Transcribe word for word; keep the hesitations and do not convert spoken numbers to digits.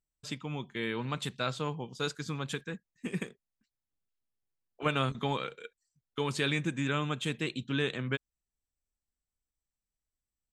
así como que un machetazo, o ¿sabes qué es un machete? Bueno, como, como si alguien te tirara un machete y tú le, en vez